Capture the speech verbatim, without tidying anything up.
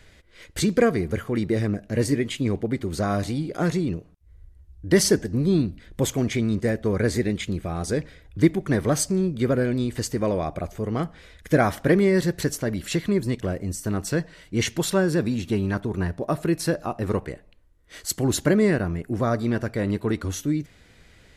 Přípravy vrcholí během rezidenčního pobytu v září a říjnu. Deset dní po skončení této rezidenční fáze vypukne vlastní divadelní festivalová platforma, která v premiéře představí všechny vzniklé inscenace, jež posléze vyjíždějí na turné po Africe a Evropě. Spolu s premiérami uvádíme také několik hostujících